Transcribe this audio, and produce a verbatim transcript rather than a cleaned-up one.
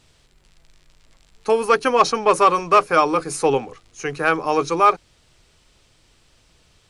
Tovuzdakı maşın bazarında fəallıq hiss olunmur. Çünki həm alıcılar,